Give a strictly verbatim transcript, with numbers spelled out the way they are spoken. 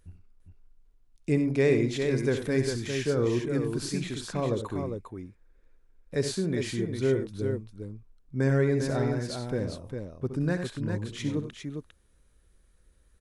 engaged as their faces showed in facetious colloquy. As soon as she observed them, Marian's eyes fell, but the next moment she looked